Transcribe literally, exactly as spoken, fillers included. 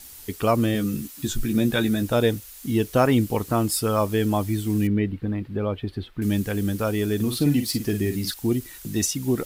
reclame și suplimente alimentare, e tare important să avem avizul unui medic înainte de la aceste suplimente alimentare. Ele nu sunt lipsite de riscuri. Desigur,